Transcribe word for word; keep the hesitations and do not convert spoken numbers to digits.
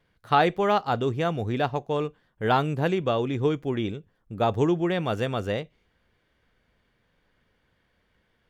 খাই পৰা আদহীয়া মহিলাসকল ৰাংঢালী বাউলী হৈ পৰিল গাভৰুবোৰে মাজে মাজে